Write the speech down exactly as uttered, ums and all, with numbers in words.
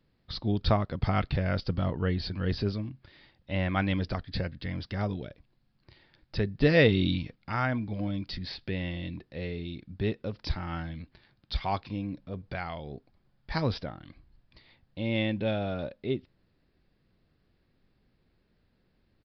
School Talk, a podcast about race and racism. And my name is Doctor Chadwick James Galloway. Today, I'm going to spend a bit of time talking about Palestine. And uh, it